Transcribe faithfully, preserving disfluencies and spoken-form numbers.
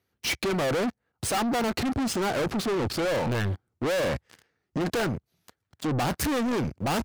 쉽게 말해 삼바나 캠퍼스나 에어포스는 없어요. 네. 왜? 일단 저 마트에는 마트